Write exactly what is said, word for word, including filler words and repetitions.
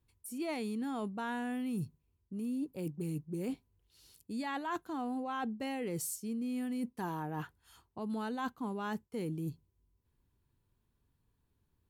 tí ẹ̀yin náà bá ń rìn ní ẹ̀gbẹ̀ẹ̀gbẹ́. Ìyá alákàn wá bẹ̀rẹ̀ sí ní rìn tààrà, ọmọ alákàn wá tẹ̀lé.